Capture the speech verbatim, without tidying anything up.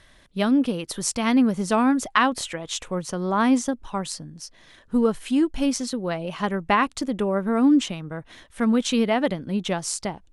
Young Gates was standing with his arms outstretched towards Eliza Parsons, who a few paces away had her back to the door of her own chamber, from which she had evidently just stepped.